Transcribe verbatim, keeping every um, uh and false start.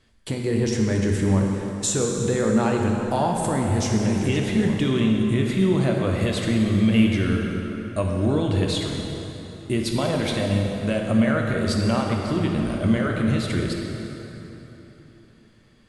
Can't get a history major if you want it. So they are not even offering history majors. If you're doing, if you have a history major of world history, it's my understanding that America is not included in that. American history is.